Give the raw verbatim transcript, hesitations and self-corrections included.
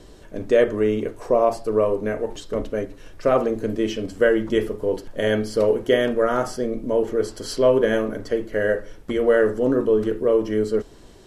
and debris across the road network, which is going to make travelling conditions very difficult. And so again, we're asking motorists to slow down and take care, be aware of vulnerable road users.